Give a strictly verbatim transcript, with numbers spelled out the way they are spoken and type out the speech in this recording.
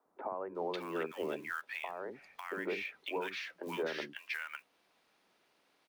entirely Northern European, Irish, English, Welsh and German.